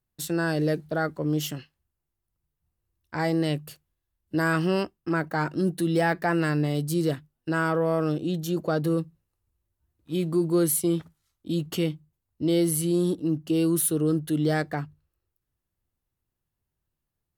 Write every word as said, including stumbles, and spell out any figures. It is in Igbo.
National Electoral Commission (I N E C) na-ahụ maka ntụliaka na Naịjirịa na-arụ ọrụ iji kwado iguzosi ike n'ezi nke usoro ntụliaka